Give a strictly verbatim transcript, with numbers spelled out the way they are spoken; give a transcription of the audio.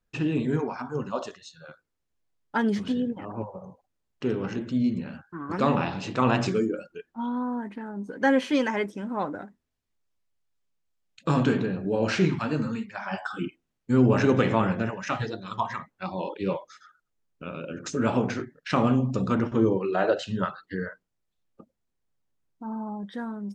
确定，因为我还没有了解这些啊，你是东西。第一年然后，对，我是第一年，我啊？那刚来，是刚来几个月。对，啊这样子，但是适应的还是挺好的。嗯，对对，我适应环境能力应该还可以，因为我是个北方人，但是我上学在南方上，然后又呃，出然后之上完本科之后又来的挺远的，就是哦，这样子。